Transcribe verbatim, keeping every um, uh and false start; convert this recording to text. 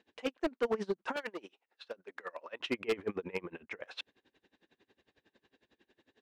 "Take them to his attorney," said the girl, and she gave him the name and address.